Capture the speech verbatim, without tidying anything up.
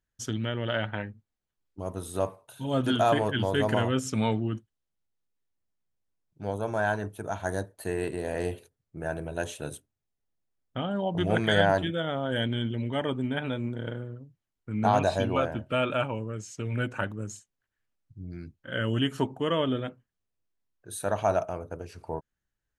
المال ولا اي حاجه. ما بالظبط. هو ده الف... بتبقى م- الفكره معظمها بس موجود. معظمها يعني بتبقى حاجات ايه إيه، يعني ملهاش لازمة. اه هو بيبقى المهم كلام يعني كده يعني لمجرد ان احنا ن... قعدة نمشي حلوة الوقت يعني. بتاع القهوه بس ونضحك بس. مم. آه وليك في الكوره ولا لا؟ الصراحة لا، ما بتابعش كورة.